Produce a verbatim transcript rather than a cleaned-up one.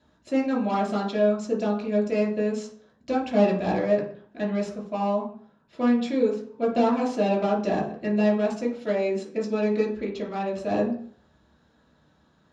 "Say no more, Sancho," said Don Quixote at this; "don't try to better it, and risk a fall; for in truth what thou hast said about death in thy rustic phrase is what a good preacher might have said."